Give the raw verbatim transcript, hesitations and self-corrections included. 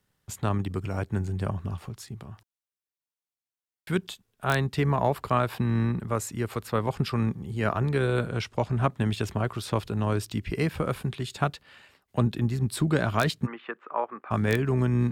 Maßnahmen, die begleitenden, sind ja auch nachvollziehbar. Ich würde ein Thema aufgreifen, was ihr vor zwei Wochen schon hier angesprochen habt, nämlich dass Microsoft ein neues D P A veröffentlicht hat. Und in diesem Zuge erreichten mich jetzt auch ein paar Meldungen,